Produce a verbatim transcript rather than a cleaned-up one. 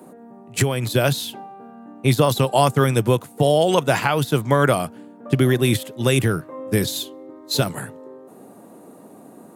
joins us. He's also authoring the book Fall of the House of Murdaugh, to be released later this summer.